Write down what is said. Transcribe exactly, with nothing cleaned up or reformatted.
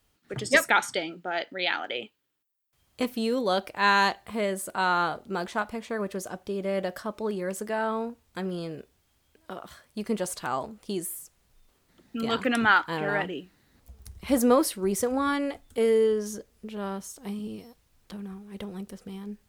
which is yep. disgusting, but reality. If you look at his uh, mugshot picture, which was updated a couple years ago, I mean, ugh, you can just tell. He's... I'm yeah, looking him up. Get ready. His most recent one is just... I don't know. I don't like this man.